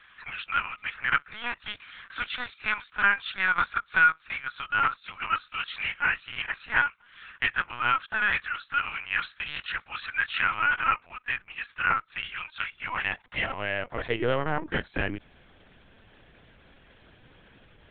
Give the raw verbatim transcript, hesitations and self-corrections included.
международных мероприятий с участием стран-членов Ассоциации государств Юго-Восточной Азии АСЕАН. Это была вторая трехсторонняя встреча после начала работы администрации Юн Сок-Йоля. Первая проходила в рамках саммита